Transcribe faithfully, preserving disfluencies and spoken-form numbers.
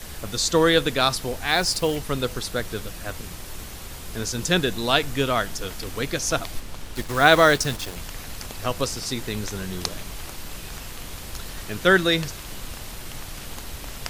of the story of the gospel as told from the perspective of heaven. And it's intended, like good art, to, to wake us up, to grab our attention, to help us to see things in a new way. And thirdly,